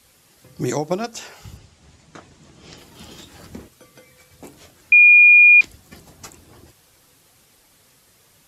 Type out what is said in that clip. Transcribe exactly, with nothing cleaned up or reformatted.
me open it.